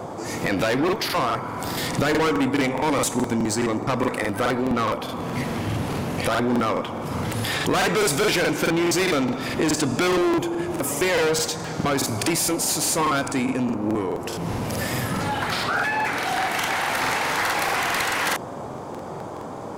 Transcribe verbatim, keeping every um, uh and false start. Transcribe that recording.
And they will try. They won't be being honest with the New Zealand public, and they will know it. They will know it. Labour's vision for New Zealand is to build the fairest, most decent society in the world.